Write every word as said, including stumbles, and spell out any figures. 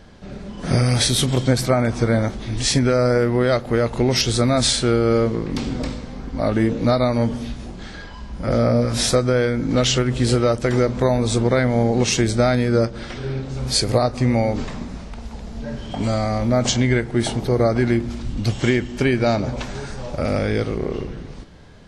sa suprotne strane terena. Mislim da je ovo jako, jako loše za nas, ali naravno sada je naš veliki zadatak da probamo da zaboravimo loše izdanje i da se vratimo na način igre koji smo to radili do prije tri dana, jer